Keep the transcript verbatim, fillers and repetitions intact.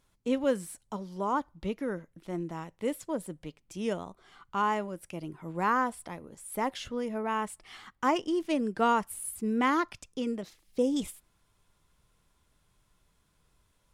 It was a lot bigger than that. This was a big deal. I was getting harassed. I was sexually harassed. I even got smacked in the face.